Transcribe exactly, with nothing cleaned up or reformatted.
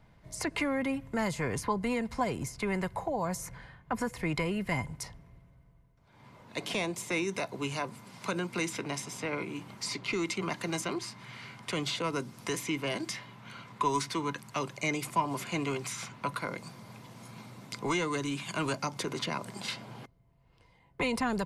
Security measures will be in place during the course of the three-day event. I can say that we have put in place the necessary security mechanisms to ensure that this event goes through without any form of hindrance occurring. We are ready and we're up to the challenge. Meantime, the